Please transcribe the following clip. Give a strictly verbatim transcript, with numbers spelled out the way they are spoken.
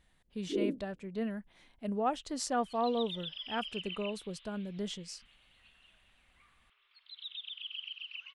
He shaved after dinner and washed himself all over after the girls was done the dishes.